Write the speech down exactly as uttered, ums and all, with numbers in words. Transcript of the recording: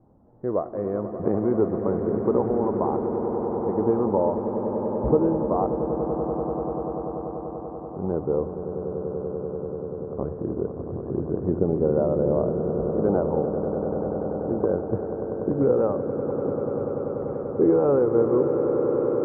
Here by A M, Bamboo does the funny thing. You put a hole in a box, take a paper ball, put it in the box. In there, Bill. Oh, he sees it. He sees it. He's going to get it out of there. Right. Get in that hole. Take that. Take that out. Take it out of there, Bamboo.